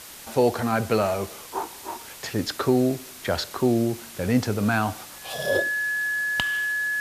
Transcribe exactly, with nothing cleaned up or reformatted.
Fork and I blow till it's cool, just cool, then into the mouth.